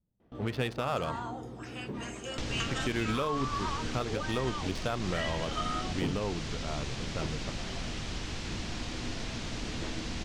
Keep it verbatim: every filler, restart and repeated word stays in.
Om vi säger så här då. Tycker du load, Calicut load blir sämre av att reload är sämre?